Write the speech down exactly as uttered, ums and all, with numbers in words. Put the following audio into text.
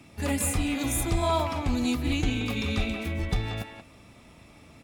красивым словом не пли.